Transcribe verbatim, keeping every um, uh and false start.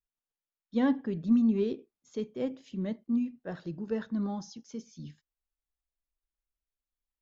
Bien que diminuée, cette aide fut maintenue par les gouvernements successifs.